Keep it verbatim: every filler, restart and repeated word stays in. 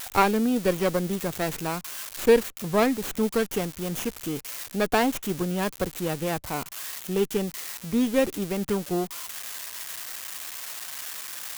عالمی درجہ بندی کا فیصلہ صرف ورلڈ سنوکر چیمپئن شپ کے نتائج کی بنیاد پر کیا گیا تھا، لیکن دیگر ایونٹوں کو